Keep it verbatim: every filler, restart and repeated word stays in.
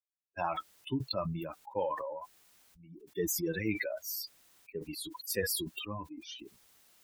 per tuta mia koro mi desiregas, ke vi sukcesu trovi ŝin.